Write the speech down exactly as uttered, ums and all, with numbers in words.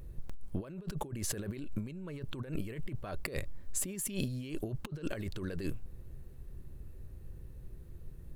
ஒன்பது கோடி செலவில் மின்மயத்துடன் இரட்டிப்பாக்க சிசிஇஏ ஒப்புதல் அளித்துள்ளது.